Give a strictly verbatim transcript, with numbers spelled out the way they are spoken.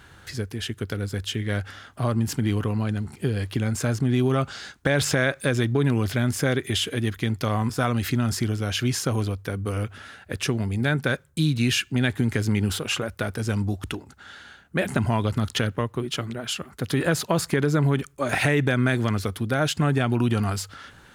fizetési kötelezettsége harminc millióról majdnem kilencszáz millióra. Persze ez egy bonyolult rendszer, és egyébként az állami finanszírozás visszahozott ebből egy csomó mindent, de így is mi nekünk ez mínuszos lett, tehát ezen buktunk. Miért nem hallgatnak Cserpalkovics Andrásra? Tehát hogy ezt, azt kérdezem, hogy a helyben megvan az a tudás, nagyjából ugyanaz.